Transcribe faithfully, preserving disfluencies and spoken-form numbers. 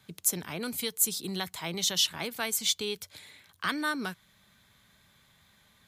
siebzehnhunderteinundvierzig in lateinischer Schreibweise steht, Anna